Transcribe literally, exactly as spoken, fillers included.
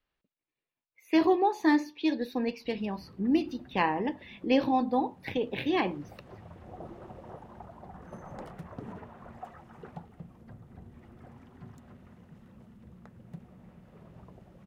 Ses romans s'inspirent de son expérience médicale, les rendant très réalistes.